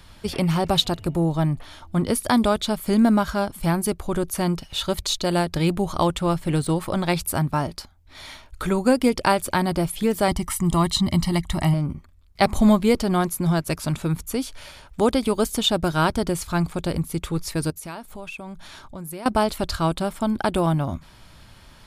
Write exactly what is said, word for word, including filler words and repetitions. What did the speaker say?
in Halberstadt geboren und ist ein deutscher Filmemacher, Fernsehproduzent, Schriftsteller, Drehbuchautor, Philosoph und Rechtsanwalt. Kluge gilt als einer der vielseitigsten deutschen Intellektuellen. Er promovierte neunzehnhundertsechsundfünfzig, wurde juristischer Berater des Frankfurter Instituts für Sozialforschung und sehr bald Vertrauter von Adorno.